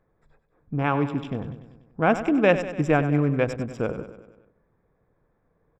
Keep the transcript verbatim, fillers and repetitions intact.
Now is your chance. Rask Invest is our new investment service.